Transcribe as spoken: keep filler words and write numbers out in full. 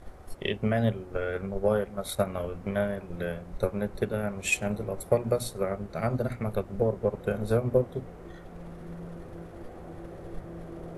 إدمان الموبايل مثلا أو إدمان الإنترنت ده مش عند الأطفال بس، ده عند عندنا إحنا ككبار برضه، يعني زمان برضه.